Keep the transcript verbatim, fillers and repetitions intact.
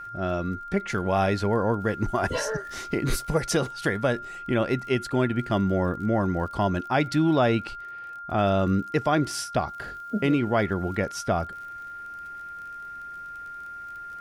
um, picture-wise or, or written-wise in Sports Illustrated. But, you know, it, it's going to become more, more and more common. I do like, um, if I'm stuck, any writer will get stuck.